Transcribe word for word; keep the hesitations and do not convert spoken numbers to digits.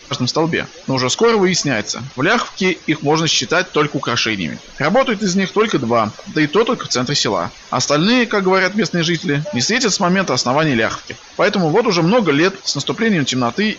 в каждом столбе. Но уже скоро выясняется, в ляховке их можно считать только украшениями. Работают из них только два, да и то только в центре села. Остальные, как говорят местные жители, не светят с момента основания ляховки. Поэтому вот уже много лет с наступлением темноты